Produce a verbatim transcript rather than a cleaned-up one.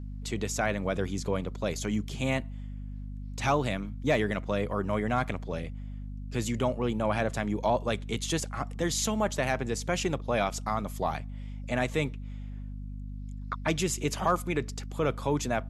to deciding whether he's going to play. So you can't tell him, yeah, you're going to play, or no, you're not going to play, because you don't really know ahead of time. You all like, it's just, there's so much that happens, especially in the playoffs, on the fly. And I think I just, it's hard for me to, to put a coach in that